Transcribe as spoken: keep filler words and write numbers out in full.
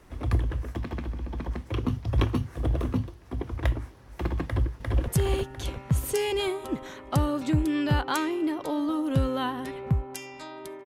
Tek senin avucunda ayna olurlar.